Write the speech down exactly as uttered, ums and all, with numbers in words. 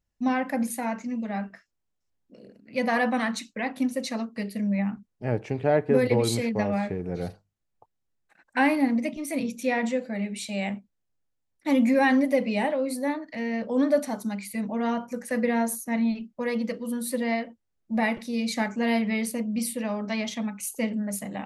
Marka bir saatini bırak. Ee, Ya da arabanı açık bırak. Kimse çalıp götürmüyor. Evet, çünkü herkes Böyle bir doymuş şey de bazı var. şeylere. Aynen. Bir de kimsenin ihtiyacı yok öyle bir şeye. Hani güvenli de bir yer. O yüzden e, onu da tatmak istiyorum. O rahatlıkta biraz hani oraya gidip uzun süre belki şartlar el verirse bir süre orada yaşamak isterim mesela.